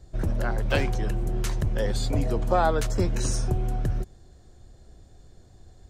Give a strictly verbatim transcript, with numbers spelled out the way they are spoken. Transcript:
All right, thank you. That's Sneaker Politics.